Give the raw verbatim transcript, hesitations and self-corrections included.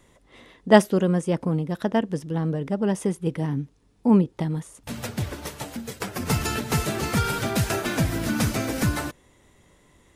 Dasturimiz yakuniga qadar biz bilan birga bo'lasiz degan umiddamiz.